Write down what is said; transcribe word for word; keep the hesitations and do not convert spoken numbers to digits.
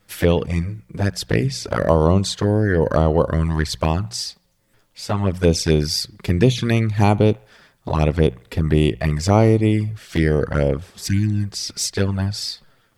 fill in that space, our own story or our own response. Some of this is conditioning, habit. A lot of it can be anxiety, fear of silence, stillness.